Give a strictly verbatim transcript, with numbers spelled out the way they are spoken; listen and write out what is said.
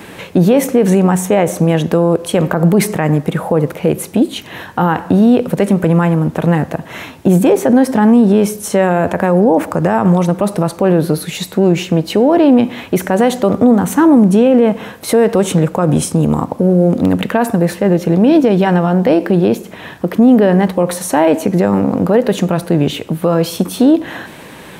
Есть ли взаимосвязь между тем, как быстро они переходят к hate speech, и вот этим пониманием интернета? И здесь, с одной стороны, есть такая уловка, да, можно просто воспользоваться существующими теориями и сказать, что ну, на самом деле все это очень легко объяснимо. У прекрасного исследователя медиа Яна Ван Дейка есть книга Network Society, где он говорит очень простую вещь. В сети